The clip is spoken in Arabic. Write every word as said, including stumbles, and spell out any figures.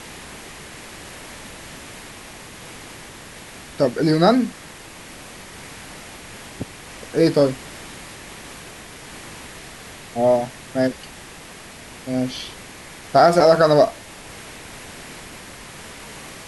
طب اليونان. ايه طيب. اه ماشي. ماشي. تعال اسألك انا بقى.